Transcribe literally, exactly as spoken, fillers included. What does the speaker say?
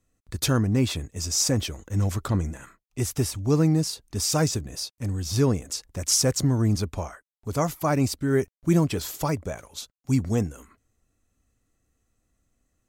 Determination is essential in overcoming them. It's this willingness, decisiveness, and resilience that sets Marines apart. With our fighting spirit, we don't just fight battles, we win them.